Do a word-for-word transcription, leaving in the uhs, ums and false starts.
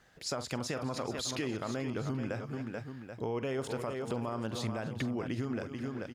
Så kan man se att de har så obskyra mängder humle. Och det är ofta för att de använder så himla dålig humle.